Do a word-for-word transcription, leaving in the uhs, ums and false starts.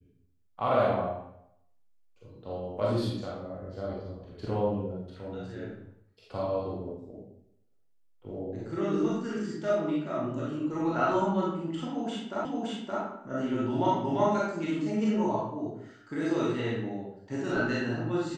알아야 좀 더 빠질 수 있지 않나 이런 생각이 드는 것 같아요. 드럼이면 드럼이고 맞아요. 기타도 그렇고 네, 또 그런 음악들을 듣다 보니까 뭔가 좀 그런 거 '나도 한번 좀 쳐 보고 싶다. 쳐 보고 싶다.'라는 이런 로망 로망 같은 게 좀 생기는 것 같고 그래서 이제 뭐 되든 안 되든 한 번씩